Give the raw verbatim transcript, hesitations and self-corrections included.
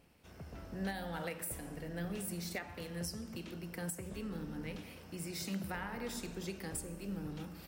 Não, Alexandra, não existe apenas um tipo de câncer de mama, né? Existem vários tipos de câncer de mama